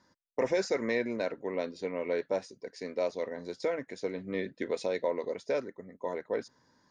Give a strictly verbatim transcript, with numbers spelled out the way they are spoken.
Professor Milner-Kullandi sõnul lõid päästjateks siin taas organisatsioonid, kes olid nüüd juba Saiga olukorrast teadlikud ning kohalik valitsus